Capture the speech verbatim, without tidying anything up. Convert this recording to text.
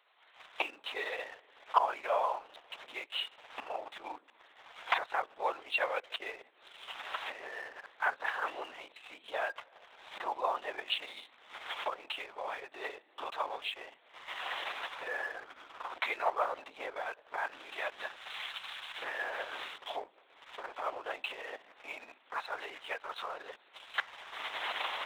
اینکه آیا یک موجود تصور می شود که از همون حیثیت دوگانه بشه با اینکه واحد دوتا باشه که اینا به هم دیگه برمیگردن. خب فرمودن که این مسئله یکی از مسائل